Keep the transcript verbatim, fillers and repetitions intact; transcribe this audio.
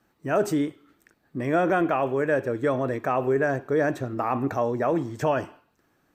有一次，另一間教會咧就約我哋教會咧舉行一場籃球友誼賽。